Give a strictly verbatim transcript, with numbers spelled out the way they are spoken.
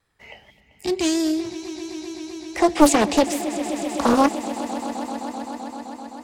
科普小 tips 哦。